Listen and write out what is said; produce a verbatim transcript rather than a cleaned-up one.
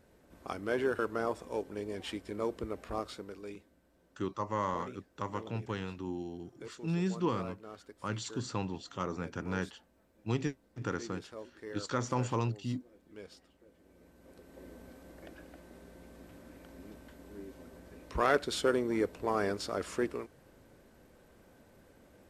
I measure her mouth opening and she can open approximately. Eu tava, eu tava acompanhando no início do ano uma discussão dos caras na internet, muito interessante. E os caras estavam falando que prior to starting the appliance, I frequently